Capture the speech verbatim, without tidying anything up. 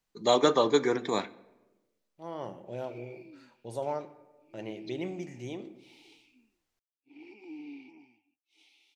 Dalga dalga görüntü var. Ha, o ya o, o zaman hani benim bildiğim